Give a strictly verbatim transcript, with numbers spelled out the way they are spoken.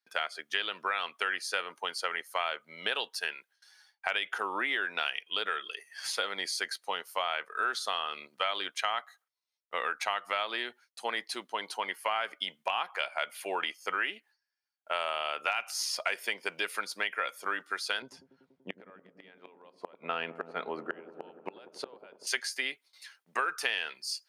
fantastic. Jaylen Brown, thirty-seven point seven five. Middleton had a career night, literally, seventy-six point five. Ersan, value chalk, or chalk value, twenty-two point two five. Ibaka had forty-three. Uh, that's, I think, the difference maker at three percent. You could argue D'Angelo Russell at nine percent was great as well. Bledsoe had sixty. Bertans,